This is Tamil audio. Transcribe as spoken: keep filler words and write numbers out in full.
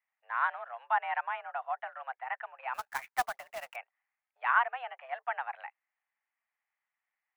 நானும் ரொம்ப நேரமா என்னோட ஹோட்டல் ரூமை திறக்க முடியாம கஷ்டப்பட்டுக்கிட்டு இருக்கேன். யாருமே எனக்கு ஹெல்ப் பண்ண வரல.